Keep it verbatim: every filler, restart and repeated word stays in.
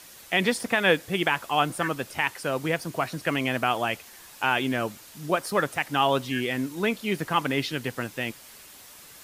And just to kind of piggyback on some of the tech, so we have some questions coming in about like, uh, you know, what sort of technology, and Link used a combination of different things.